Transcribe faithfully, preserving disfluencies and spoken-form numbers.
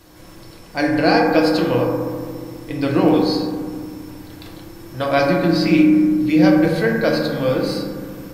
I'll drag customer in the rows. Now as you can see, we have different customers